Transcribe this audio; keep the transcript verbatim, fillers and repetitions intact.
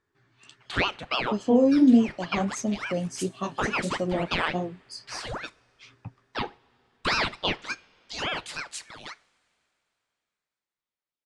Before you meet the handsome prince, you have to kiss a lot of toads.